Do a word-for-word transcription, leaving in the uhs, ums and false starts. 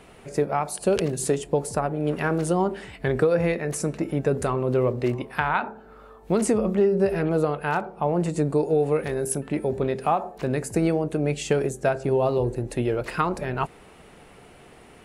App Store in the search box typing in Amazon, and go ahead and simply either download or update the app. Once you've updated the Amazon app, I want you to go over and then simply open it up. The next thing you want to make sure is that you are logged into your account, and